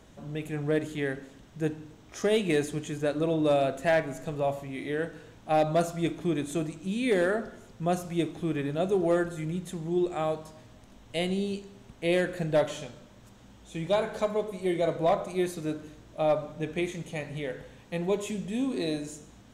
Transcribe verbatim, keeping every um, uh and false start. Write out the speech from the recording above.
I'm making it red here. The tragus, which is that little uh, tag that comes off of your ear, uh, must be occluded. So the ear must be occluded. In other words, you need to rule out any air conduction. So you got to cover up the ear. You got to block the ear so that uh, the patient can't hear. And what you do is